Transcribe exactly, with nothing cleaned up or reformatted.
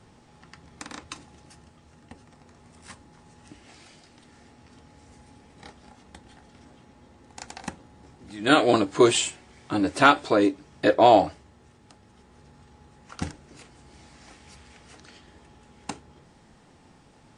You do not want to push on the top plate at all.